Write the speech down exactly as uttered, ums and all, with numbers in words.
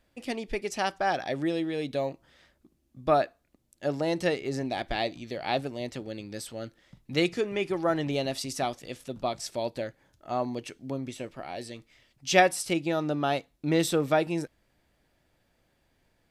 think Kenny Pickett's half bad. I really, really don't. But Atlanta isn't that bad either. I have Atlanta winning this one. They could make a run in the N F C South if the Bucs falter, um, which wouldn't be surprising. Jets taking on the Minnesota Vikings.